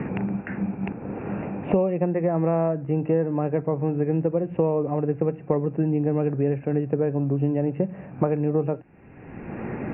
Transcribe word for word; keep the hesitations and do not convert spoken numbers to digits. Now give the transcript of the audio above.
So এখান থেকে আমরা জিঙ্কের মার্কেট পারফরমেন্স দেখে নিতে পারি। সো আমরা দেখতে পাচ্ছি পরবর্তী দিন জিঙ্কের মার্কেট বিয়ার ট্রেন্ডে যেতে পারে, এখন দুজন জানিয়েছে মার্কেট নিউট্রাল থাকছে।